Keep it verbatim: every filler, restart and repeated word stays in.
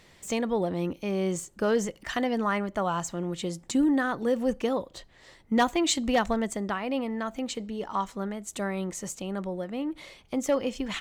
Sustainable living is goes kind of in line with the last one, which is do not live with guilt. Nothing should be off limits in dieting, and nothing should be off limits during sustainable living. And so if you